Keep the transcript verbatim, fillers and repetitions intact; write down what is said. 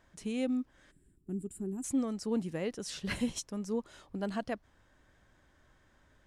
Themen, man wird verlassen und so und die Welt ist schlecht und so. Und dann hat der